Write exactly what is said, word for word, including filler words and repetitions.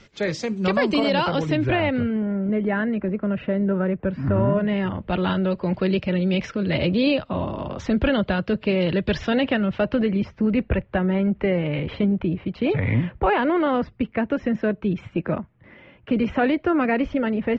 Cioè, sem- non che poi ti dirò, ho sempre mh, negli anni, così conoscendo varie persone, mm. o parlando con quelli che erano i miei ex colleghi, ho sempre notato che le persone che hanno fatto degli studi prettamente scientifici sì. poi hanno uno spiccato senso artistico, che di solito magari si manifesta